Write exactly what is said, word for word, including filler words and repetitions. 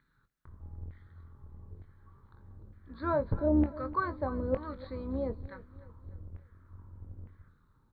джой в крыму какое самое лучшее место